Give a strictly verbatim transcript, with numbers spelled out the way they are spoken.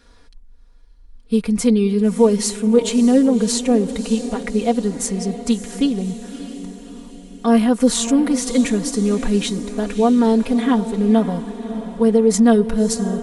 He continued in a voice from which he no longer strove to keep back the evidences of deep feeling. "I have the strongest interest in your patient that one man can have in another, where there is no personal